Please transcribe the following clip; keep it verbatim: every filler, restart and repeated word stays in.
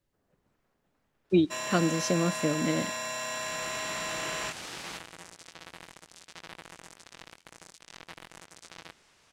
いい感じしますよね。